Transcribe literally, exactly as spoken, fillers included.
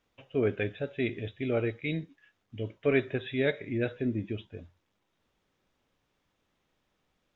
Moztu eta itsatsi estiloarekin doktore-tesiak idazten dituzte.